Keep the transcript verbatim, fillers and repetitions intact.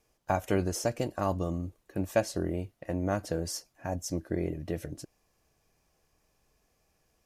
After the second album, Confessory and Matos had some creative differences.